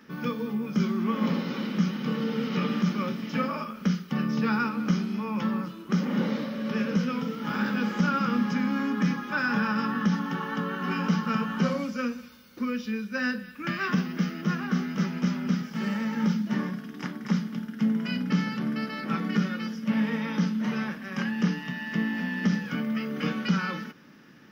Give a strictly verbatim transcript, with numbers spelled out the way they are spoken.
Those are wrong. Look for joy and shout no more. There's no finer song to be found when a closer pushes that ground.